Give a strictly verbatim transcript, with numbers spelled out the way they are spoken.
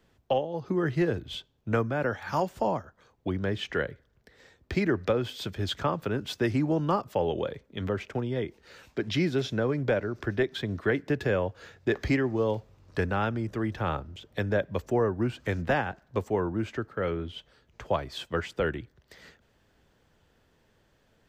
all who are his, no matter how far we may stray. Peter boasts of his confidence that he will not fall away in verse twenty-eight. But Jesus, knowing better, predicts in great detail that Peter will deny me three times, and that before a rooster, and that before a rooster crows twice. Verse thirty.